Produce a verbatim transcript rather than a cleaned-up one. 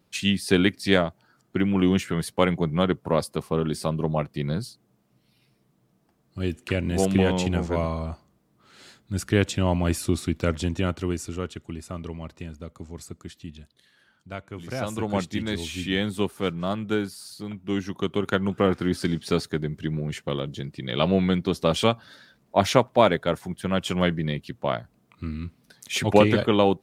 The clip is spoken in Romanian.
și selecția primului unsprezece mi se pare în continuare proastă fără Lisandro Martinez. Uite, chiar ne scria vom, cineva ne scria cineva mai sus, uite, Argentina trebuie să joace cu Lisandro Martinez dacă vor să câștige. Dacă vrea Lisandro să Martinez și Enzo Fernandez sunt doi jucători care nu prea ar trebui să lipsească din primul unsprezece al Argentinei. La momentul ăsta așa, așa pare că ar funcționa cel mai bine echipa aia. Mm-hmm. Și okay, poate că la o